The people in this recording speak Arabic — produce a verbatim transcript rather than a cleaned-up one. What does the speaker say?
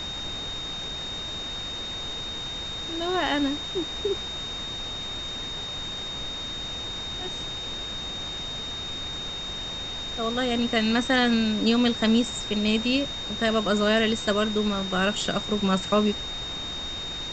اللي هو انا. بس والله يعني كان مثلا يوم الخميس في النادي، كنت ببقى صغيرة لسه برضو ما بعرفش اخرج مع اصحابي.